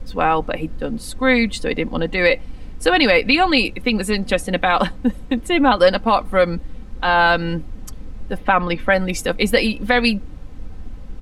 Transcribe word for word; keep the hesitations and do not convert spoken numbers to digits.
as well, but he'd done Scrooge, so he didn't want to do it. So anyway, the only thing that's interesting about Tim Allen, apart from um, the family-friendly stuff, is that he very